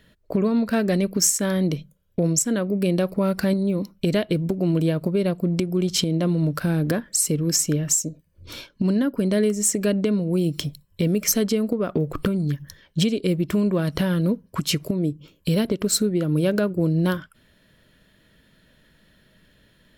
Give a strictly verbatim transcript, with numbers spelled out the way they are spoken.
Ku Lwomukaaga ne ku Ssande omusana gugenda kwaka nnyo era ebbugumu lyakubeera ku diguli kyenda mu mukaaga Celsius. Mu nnaku endala ezisigadde mu wiiki emikisa gy'enkuba okutonnya giri ebitundu ataano ku kikumi era tetusuubira muyaga gwonna.